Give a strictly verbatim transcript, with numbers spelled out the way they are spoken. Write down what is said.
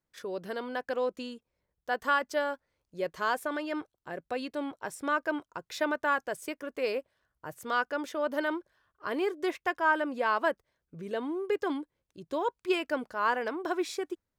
शोधनं न करोति, तथा च यथासमयम् अर्पयितुम् अस्माकम् अक्षमता तस्य कृते अस्माकं शोधनं अनिर्दिष्टकालं यावत् विलम्बितुम् इतोऽप्येकं कारणं भविष्यति।